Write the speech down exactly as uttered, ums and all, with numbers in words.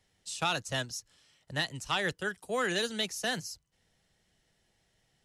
shot attempts in that entire third quarter. That doesn't make sense.